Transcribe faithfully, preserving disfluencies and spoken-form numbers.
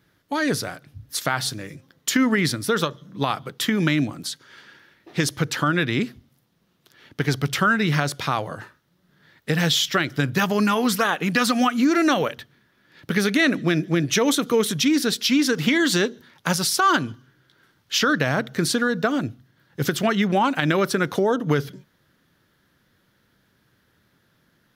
Why is that? It's fascinating. Two reasons. There's a lot, but two main ones. His paternity, because paternity has power. It has strength. The devil knows that. He doesn't want you to know it. Because again, when, when Joseph goes to Jesus, Jesus hears it as a son. Sure, Dad, consider it done. If it's what you want, I know it's in accord with